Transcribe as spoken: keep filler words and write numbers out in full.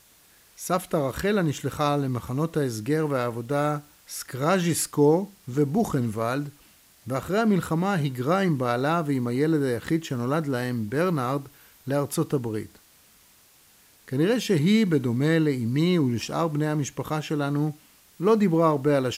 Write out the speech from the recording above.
סבתא רחלה נשלחה למחנות ההסגר והעבודה סקראז'יסקו ובוכנוולד, ואחרי המלחמה היגרה עם בעלה ועם הילד היחיד שנולד להם, ברנרד, לארצות הברית. כנראה שהיא, בדומה לאמי ולשאר בני המשפחה שלנו, לא דיברה הרבה על